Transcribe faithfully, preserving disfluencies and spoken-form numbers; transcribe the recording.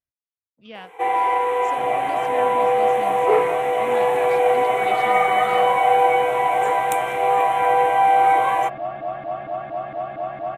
Yeah. So for the listener who's listening saying, "Oh my gosh, integration is real."